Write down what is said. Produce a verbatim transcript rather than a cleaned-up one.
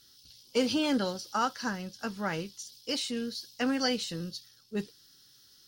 It handles all kinds of rights, issues, and relations with